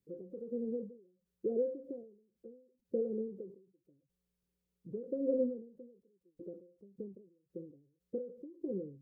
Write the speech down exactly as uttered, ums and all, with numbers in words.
pero tampoco se nos olvida, y a veces caemos en solamente criticar. Yo tengo mis momentos de crítica, pero están siempre bien fundados. Precisamente